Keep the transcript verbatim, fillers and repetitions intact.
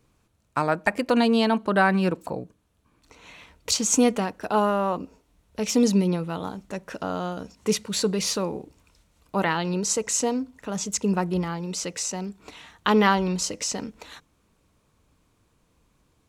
Ale taky to není jenom podání rukou. Přesně tak. Uh, jak jsem zmiňovala, tak uh, ty způsoby jsou orálním sexem, klasickým vaginálním sexem, análním sexem.